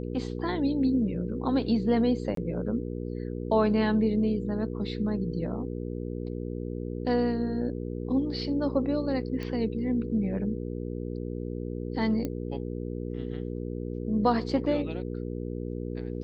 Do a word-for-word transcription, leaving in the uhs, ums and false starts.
İster miyim bilmiyorum ama izlemeyi seviyorum. Oynayan birini izlemek hoşuma gidiyor. Ee, Onun dışında hobi olarak ne sayabilirim bilmiyorum. Yani Hı hı. Hobi bahçede olarak